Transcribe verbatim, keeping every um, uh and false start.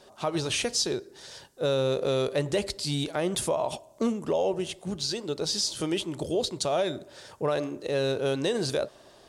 habe ich diese Schätze äh, entdeckt, die einfach unglaublich gut sind. Und das ist für mich einen großen Teil oder ein äh, nennenswert.